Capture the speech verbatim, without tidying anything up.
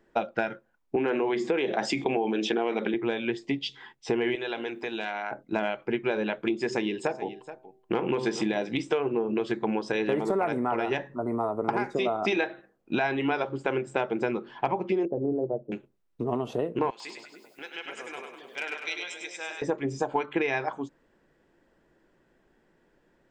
adaptar una nueva historia. Así como mencionaba la película de Lilo y Stitch, se me viene a la mente la, la película de La princesa y el sapo, ¿no? No sé si la has visto, no, no sé cómo se ha llamado. He visto la por, animada, por allá. La animada, pero no he visto sí, la... sí, la, la animada justamente estaba pensando. ¿A poco tienen también la imagen? No, no sé. No, sí, sí, sí. Me, me parece que no. Pero lo que digo es que esa, esa princesa fue creada justamente